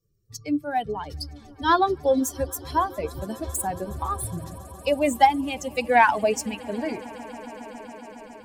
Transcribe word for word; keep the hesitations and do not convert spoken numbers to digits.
Infrared light. Nylon forms hooks perfect for the hook side of the fastener. It was then here to figure out a way to make the loop.